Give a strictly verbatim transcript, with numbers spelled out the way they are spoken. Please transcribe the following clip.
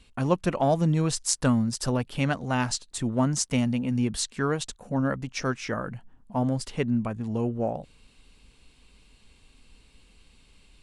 I looked at all the newest stones till I came at last to one standing in the obscurest corner of the churchyard, almost hidden by the low wall.